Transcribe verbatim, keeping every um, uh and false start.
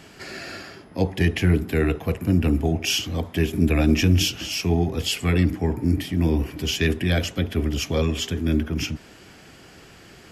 update their equipment and boats, updating their engines. So it's very important, you know, the safety aspect of it as well, taken into consideration.